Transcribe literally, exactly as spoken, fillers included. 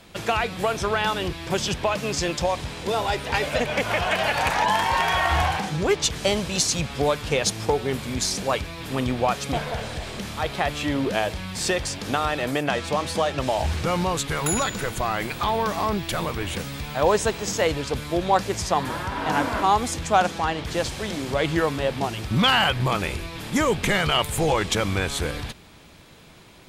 A guy runs around and pushes buttons and talks. Well, I, I think... Which N B C broadcast program do you slight when you watch me? I catch you at six, nine, and midnight, so I'm slighting them all. The most electrifying hour on television. I always like to say there's a bull market somewhere, and I promise to try to find it just for you right here on Mad Money. Mad Money. You can't afford to miss it.